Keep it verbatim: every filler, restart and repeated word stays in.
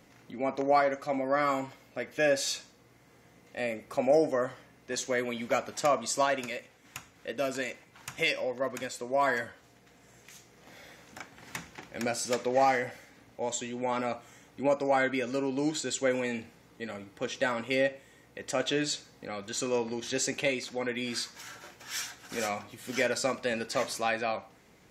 you want the wire to come around like this and come over this way. When you got the tub, you're sliding it, it doesn't hit or rub against the wire and messes up the wire. Also, you wanna you want the wire to be a little loose. This way, when you know you push down here, it touches. You know, just a little loose, just in case one of these, you know, you forget or something, the tub slides out.